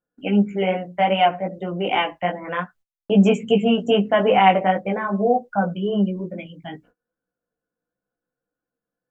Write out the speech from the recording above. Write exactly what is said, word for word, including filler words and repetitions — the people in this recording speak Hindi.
इन्फ्लुएंसर या फिर जो भी एक्टर है ना, कि जिस किसी चीज का भी ऐड करते ना, वो कभी यूज नहीं करते।